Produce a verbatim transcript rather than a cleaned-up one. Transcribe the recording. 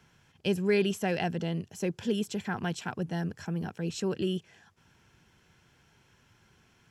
is really so evident. So please check out my chat with them coming up very shortly.